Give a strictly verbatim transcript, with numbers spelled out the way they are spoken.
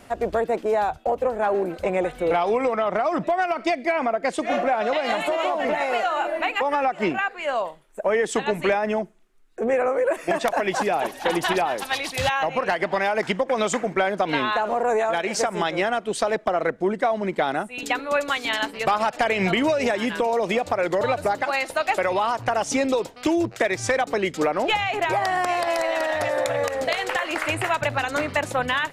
Happy birthday aquí a otro Raúl en el estudio. Raúl, uno, Raúl, póngalo aquí en cámara, que es su cumpleaños. Venga, es póngalo aquí. Venga, póngalo aquí. Rápido. Hoy es su Venga, cumpleaños. Sí. Míralo, mira. Muchas felicidades, felicidades. Felicidades. No, porque hay que poner al equipo cuando es su cumpleaños también. Claro. Estamos rodeados. Larissa, mañana tú sales para República Dominicana. Sí, ya me voy mañana. Si vas a estar en vivo desde allí todos los días para el Gorro y la Placa. Por supuesto que pero sí. vas a estar haciendo tu tercera película, ¿no? Yay, Raúl. Yay. Listísima preparando mi personaje.